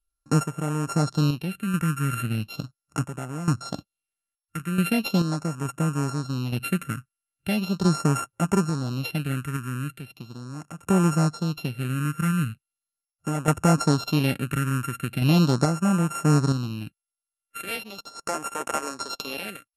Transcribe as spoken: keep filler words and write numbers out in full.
Это правило часто не только не придерживается, а подавляется. Организация на каждой стадии жизненного цикла также присущ определенный шаблон поведения с точки зрения актуализации тех или иных ролей. И адаптация стиля управленческой команды должна быть своевременной. Сложность в том, что управленческие роли